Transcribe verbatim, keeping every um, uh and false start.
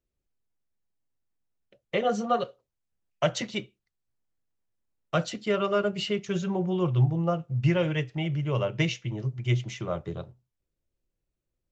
En azından açık açık yaralara bir şey çözümü bulurdum. Bunlar bira üretmeyi biliyorlar. beş bin yıllık bir geçmişi var biranın.